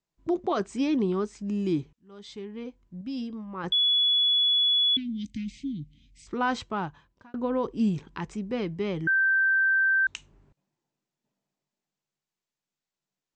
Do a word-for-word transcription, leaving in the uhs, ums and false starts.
púpọ̀ tí ènìyàn ti lè lọ ṣeré bíi Matterhorn Waterfall, Splash Park, Kangaroo Hill àti bẹ́ẹ̀ bẹ́ẹ̀ lọ.